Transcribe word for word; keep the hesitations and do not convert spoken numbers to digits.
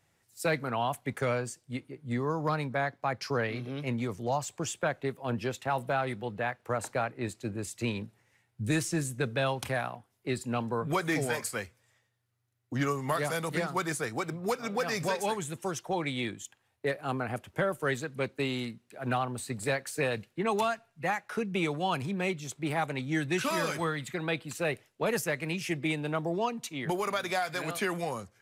segment off because you, you're a running back by trade, mm-hmm. and you have lost perspective on just how valuable Dak Prescott is to this team. This is the bell cow, is number What did the exec say? You know, Mark yeah, Sanders, yeah. what did they say? What, what, what, what, did the exec what, what was the first quote he used? It, I'm going to have to paraphrase it, but the anonymous exec said, you know what? Dak could be a one. He may just be having a year this could. year where he's going to make you say, wait a second, he should be in the number one tier. But what about the guys that you were know? tier one?